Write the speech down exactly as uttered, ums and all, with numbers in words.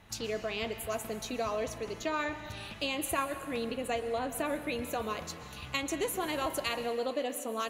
Teeter brand. It's less than two dollars for the jar. And sour cream, because I love sour cream so much. And to this one, I've also added a little bit of cilantro